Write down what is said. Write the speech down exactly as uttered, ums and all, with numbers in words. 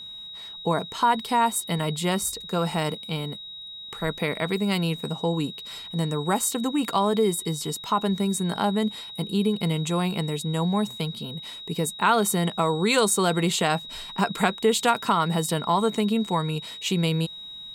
or a podcast, and I just go ahead and prepare everything I need for the whole week. And then the rest of the week, all it is is just popping things in the oven and eating and enjoying, and there's no more thinking, because Allison, a real celebrity chef at prep dish dot com, has done all the thinking for me. She made me